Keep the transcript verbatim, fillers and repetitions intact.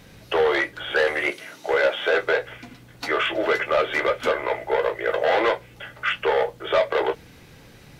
toj zemlji koja sebe još uvek naziva Crnom Gorom, jer ono što zapravo